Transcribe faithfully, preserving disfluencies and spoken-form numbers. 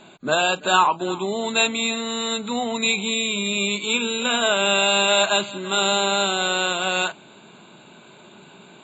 ما تعبدون من دونه إلا أسماء